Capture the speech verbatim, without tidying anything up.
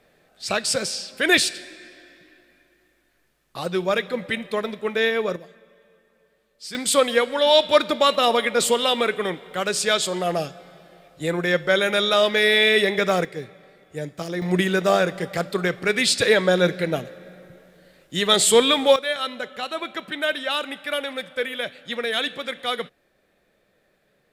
Success finished. அது வரைக்கும் பின் தொடர்ந்து கொண்டே வருவான். சிம்சோன் எவ்வளவு பொறுத்து பார்த்தா அவகிட்ட சொல்லாம இருக்கணும். கடைசியா சொன்னானா, என்னுடைய பலன் எல்லாமே எங்க தான் இருக்கு, என் தலை முடியில தான் இருக்கு, கர்த்தருடைய பிரதிஷ்டை என் மேல இருக்கு. நான் இவன் சொல்லும் போதே அந்த கதவுக்கு பின்னாடி யார் நிக்கிறான்னு இவனுக்கு தெரியல. இவனை அழிப்பதற்காக